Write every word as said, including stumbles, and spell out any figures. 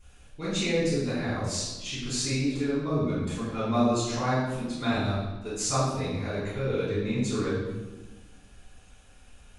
When she entered the house, she perceived in a moment from her mother's triumphant manner that something had occurred in the interim.